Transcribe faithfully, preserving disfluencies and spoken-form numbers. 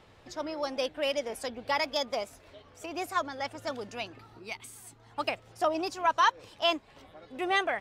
Show me when they created this. So you gotta get this. See, this is how Maleficent would drink. Yes. Okay, so we need to wrap up. And remember,